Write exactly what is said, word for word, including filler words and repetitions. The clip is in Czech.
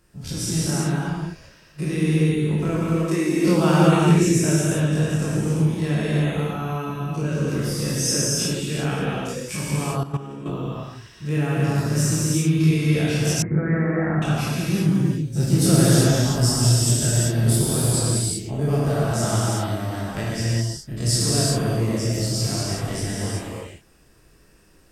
Přesně tak. Kdy opravdu ty továrny, ty systémy, to budou výdaje a bude to prostě se začít vyrábět čokoládu, vyrábět teslíky a všechny a všechny. Zatímco večer máme samozřejmě představit poslouchající obyvatele zároveň na peníze, deskové podobě, co zkrátka peníze neboli.